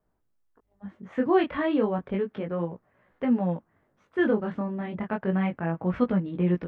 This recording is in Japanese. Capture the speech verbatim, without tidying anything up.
すごい太陽は照るけど、でも湿度がそんなに高くないから、こう外に入れると